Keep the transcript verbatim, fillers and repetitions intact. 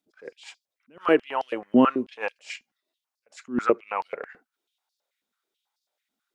pitch. There might be only one pitch that screws up a no-hitter.